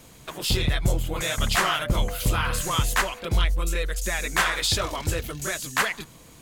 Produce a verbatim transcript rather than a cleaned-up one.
Shit that most won't ever try to go. Fly, that's why I spark the mic with lyrics that ignite a show. I'm living resurrected.